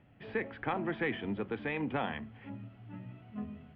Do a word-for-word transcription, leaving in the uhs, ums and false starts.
Six conversations at the same time.